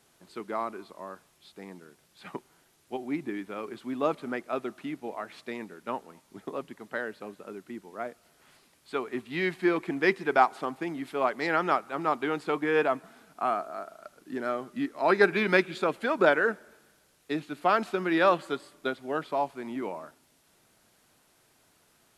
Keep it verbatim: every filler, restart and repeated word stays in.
And so God is our standard. So what we do, though, is we love to make other people our standard, don't we? We love to compare ourselves to other people, right? So if you feel convicted about something, you feel like, man, I'm not, I'm not doing so good. I'm, uh, you know, you, all you got to do to make yourself feel better is to find somebody else that's that's worse off than you are.